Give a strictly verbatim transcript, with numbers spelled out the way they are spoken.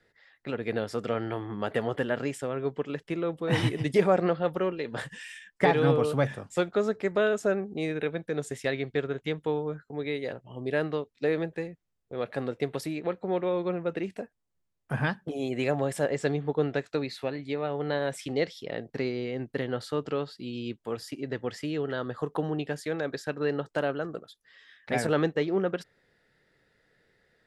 Claro que nosotros nos matemos de la risa o algo por el estilo puede llevarnos a problemas, Claro, no, por pero supuesto. son cosas que pasan y de repente no sé si alguien pierde el tiempo, es como que ya vamos mirando levemente, voy marcando el tiempo así, igual como lo hago con el baterista. Ajá. Y digamos, esa, ese mismo contacto visual lleva a una sinergia entre, entre nosotros y por sí, de por sí una mejor comunicación a pesar de no estar hablándonos. Ahí Claro. solamente hay una persona